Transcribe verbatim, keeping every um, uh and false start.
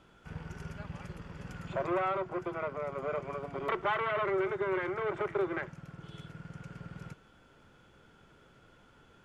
சரியான போட்டு நடக்கிற அந்த பேரை முழுக்க பார்வையாளர்கள் நின்னுக்குங்க. இன்னும் ஒரு சுற்று இருக்குண்ணே.